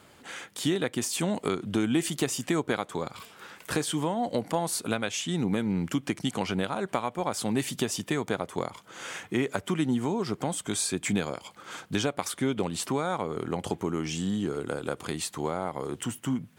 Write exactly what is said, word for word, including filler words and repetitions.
qui est la question de l'efficacité opératoire. Très souvent, on pense la machine, ou même toute technique en général, par rapport à son efficacité opératoire. Et à tous les niveaux, je pense que c'est une erreur. Déjà parce que dans l'histoire, l'anthropologie, la, la préhistoire, tout, tout,